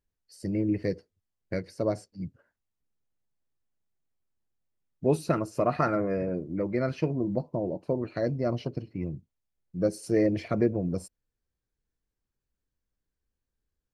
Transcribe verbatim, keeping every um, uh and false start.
السنين اللي فاتت، في السبع سنين. بص انا الصراحه، انا لو جينا لشغل البطنه والاطفال والحاجات دي انا شاطر فيهم، بس مش حاببهم بس.